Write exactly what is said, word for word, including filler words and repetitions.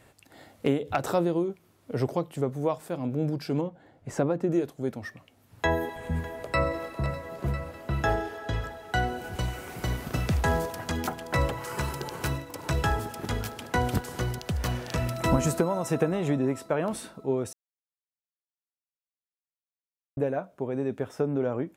Et à travers eux, je crois que tu vas pouvoir faire un bon bout de chemin et ça va t'aider à trouver ton chemin. Moi justement, dans cette année, j'ai eu des expériences au Dala pour aider des personnes de la rue.